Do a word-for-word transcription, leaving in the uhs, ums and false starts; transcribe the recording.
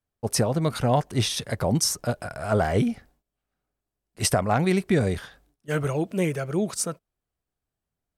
Sozialdemokrat ist ein ganz äh, allein. Ist das langweilig bei euch? Ja, überhaupt nicht. Er braucht es nicht.